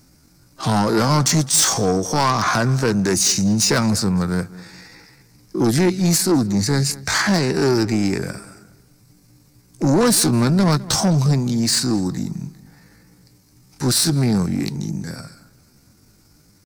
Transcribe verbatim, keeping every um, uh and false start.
好，然后去丑化韩粉的形象什么的，我觉得一四五零实在是太恶劣了。我为什么那么痛恨一四五零？不是没有原因的。